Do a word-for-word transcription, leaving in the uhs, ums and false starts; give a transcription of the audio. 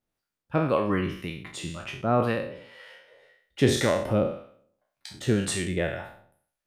Haven't got to really think too much about it. Just got to put two and two together.